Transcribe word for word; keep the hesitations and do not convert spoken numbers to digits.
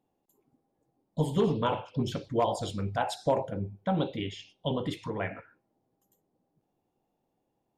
Els dos marcs conceptuals esmentats porten, tanmateix, al mateix problema.